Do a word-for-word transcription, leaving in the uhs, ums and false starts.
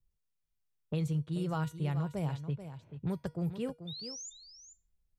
Ensin kiivaasti ja nopeasti, mutta kun kiu...